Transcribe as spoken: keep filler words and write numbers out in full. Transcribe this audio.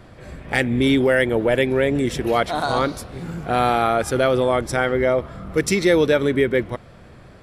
and me wearing a wedding ring. You should watch uh-huh. Haunt. Uh, so that was a long time ago. But T J will definitely be a big part.